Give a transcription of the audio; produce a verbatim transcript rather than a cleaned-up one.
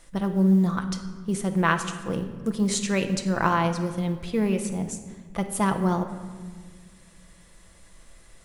But I will not, he said masterfully, looking straight into her eyes with an imperiousness that sat well.